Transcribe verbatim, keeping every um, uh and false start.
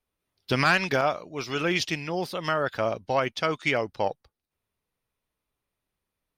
The manga was released in North America by Tokyopop.